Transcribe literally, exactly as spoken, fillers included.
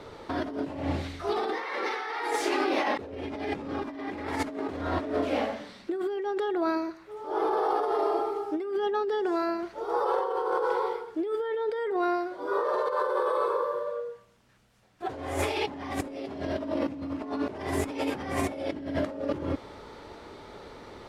Nous venons de loin. Nous venons de loin. Nous venons de loin.